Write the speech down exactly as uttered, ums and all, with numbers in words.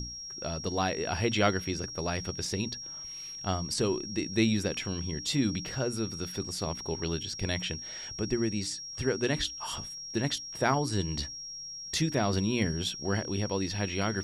uh, the li- a hagiography is like the life of a saint. Um, so they, they use that term here too because of the philosophical religious connection. But there were these throughout the next oh, the next thousand, two thousand years, where we have all these hagiographies.